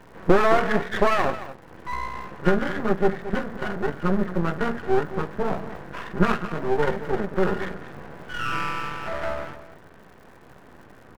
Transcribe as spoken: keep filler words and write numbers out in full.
Well, August twelfth. The name of this symptom comes from a Dutch word for twelve, not from a word for the first.